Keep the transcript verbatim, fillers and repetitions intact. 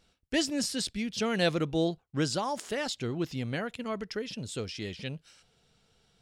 Business disputes are inevitable. Resolve faster with the American Arbitration Association.